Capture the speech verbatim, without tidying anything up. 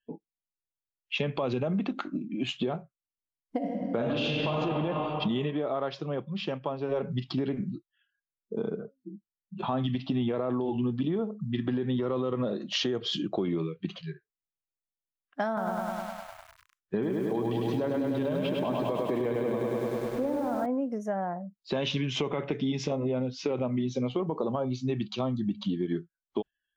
Şempanzeden bir tık üst ya. Bence şempanze bile, şimdi yeni bir araştırma yapılmış. Şempanzeler bitkilerin e, hangi bitkinin yararlı olduğunu biliyor. Birbirlerinin yaralarına şey yap koyuyorlar bitkileri. Aa. Evet, o bitkilerden incelenmiş antibakteriyel. Ya ne güzel. Sen şimdi bir sokaktaki insan, yani sıradan bir insana sor bakalım hangisinde bitki hangi bitkiyi veriyor.